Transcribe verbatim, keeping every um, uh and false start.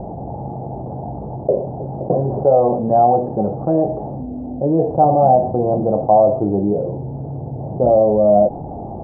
And so now it's going to print, and this time I actually am going to pause the video. So uh,